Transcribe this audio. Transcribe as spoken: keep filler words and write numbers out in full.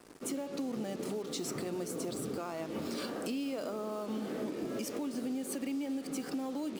Литературная творческая мастерская и э, использование современных технологий.